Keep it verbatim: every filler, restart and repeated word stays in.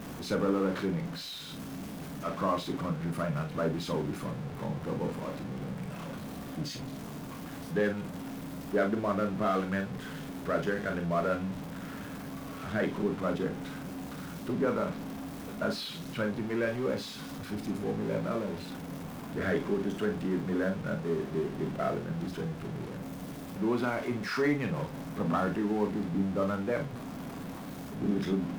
several other clinics across the country financed by the Saudi Fund, come to about forty million dollars. Then we have the Modern Parliament project and the Modern High Court project. Together, that's twenty million U S, fifty-four million dollars. The High Court is twenty-eight million and the, the, the Parliament is twenty-two million. Those are in train, you know. Preparatory work is being done on them. The little